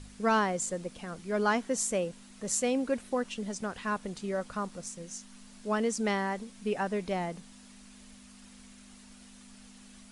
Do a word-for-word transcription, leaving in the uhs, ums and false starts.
"Rise," said the Count. "Your life is safe. The same good fortune has not happened to your accomplices. One is mad, the other dead."